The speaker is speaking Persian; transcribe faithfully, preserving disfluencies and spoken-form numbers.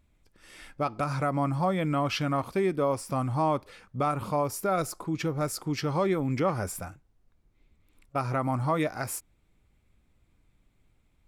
و قهرمان‌های ناشناخته داستان‌هات برخاسته از کوچه پس کوچه های اونجا هستند. قهرمان‌های اصلی